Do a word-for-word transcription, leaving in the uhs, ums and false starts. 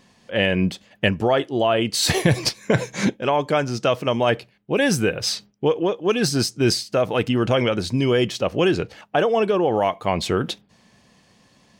and and bright lights and, and all kinds of stuff. And I'm like, what is this? What what what is this this stuff? Like you were talking about this new age stuff. What is it? I don't want to go to a rock concert.